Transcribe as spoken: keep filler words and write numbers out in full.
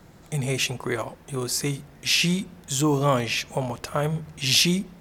in Haitian Creole. You will say jus orange one more time. Jus